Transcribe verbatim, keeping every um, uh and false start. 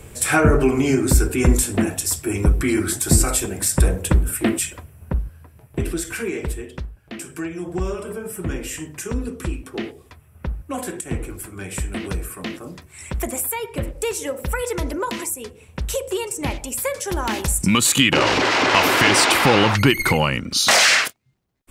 Terrible news that the internet is being abused to such an extent in the future. It was created to bring a world of information to the people, not to take information away from them. For the sake of digital freedom and democracy, keep the internet decentralized. Mosquito, a fistful of bitcoins.